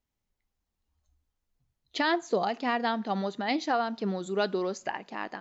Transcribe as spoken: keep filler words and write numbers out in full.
چند سوال کردم تا مطمئن شوم که موضوع را درست درک کردم.